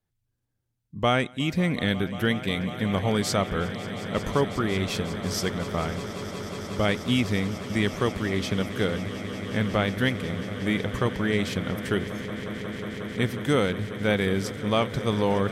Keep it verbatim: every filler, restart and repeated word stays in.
By eating and drinking in the Holy Supper, appropriation is signified. By eating, the appropriation of good, and by drinking, the appropriation of truth. If good, that is, love to the Lord